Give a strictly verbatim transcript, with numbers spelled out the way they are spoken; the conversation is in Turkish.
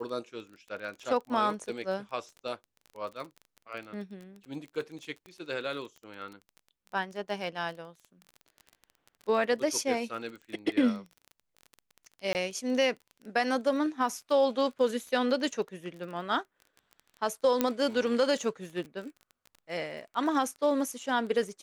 oradan çözmüşler. Yani Çok çakma yok. Demek ki mantıklı. hasta bu adam. Aynen. Hı hı. Kimin dikkatini çektiyse de helal olsun yani. Bence de helal olsun. Bu O da arada çok şey, efsane bir filmdi ya. e, şimdi ben adamın hasta olduğu pozisyonda da çok üzüldüm ona. Hasta olmadığı Hı hı. durumda da çok üzüldüm. E, ama hasta olması şu an biraz